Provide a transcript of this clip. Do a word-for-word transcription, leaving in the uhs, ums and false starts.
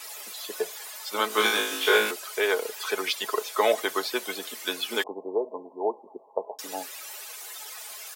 Ça demande une bonne challenge très, euh, très logistique, ouais. C'est comment on fait bosser deux équipes les unes à côté des autres dans des bureaux qui n'étaient pas forcément